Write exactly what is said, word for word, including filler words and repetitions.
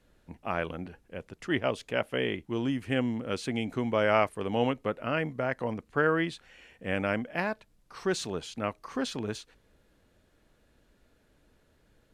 Island at the Treehouse Cafe. We'll leave him uh, singing Kumbaya for the moment, but I'm back on the prairies, and I'm at Chrysalis. Now, Chrysalis